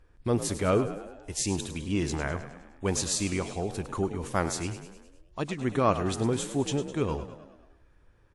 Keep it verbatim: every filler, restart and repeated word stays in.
Months ago, it seems to be years now, when Cecilia Holt had caught your fancy, I did regard her as the most fortunate girl.